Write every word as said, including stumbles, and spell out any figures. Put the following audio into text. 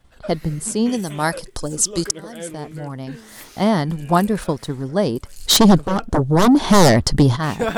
had been seen in the marketplace betimes that morning, and, wonderful to relate, she had bought the one hare to be had.